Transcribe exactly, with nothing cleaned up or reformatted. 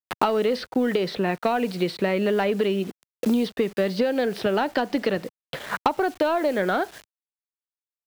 அவர் school டேஸில், college டேஸில், இல்லை லைப்ரரி, நியூஸ் பேப்பர், ஜேர்னல்ஸ்லாம் கற்றுக்கிறது. அப்புறம் தேர்ட் என்னன்னா